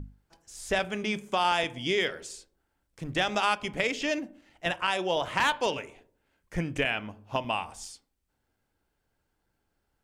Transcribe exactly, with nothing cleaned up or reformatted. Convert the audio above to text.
seventy-five years. Condemn the occupation, and I will happily condemn Hamas.